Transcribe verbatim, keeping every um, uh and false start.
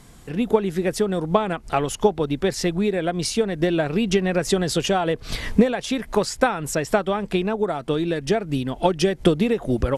Riqualificazione urbana ha lo scopo di perseguire la missione della rigenerazione sociale. Nella circostanza è stato anche inaugurato il giardino oggetto di recupero